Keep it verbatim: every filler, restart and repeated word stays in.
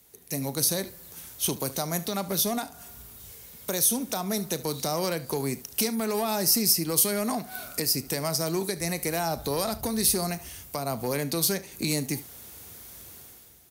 tengo que ser supuestamente una persona presuntamente portadora del COVID. ¿Quién me lo va a decir si lo soy o no? El sistema de salud, que tiene que dar todas las condiciones para poder entonces identificar.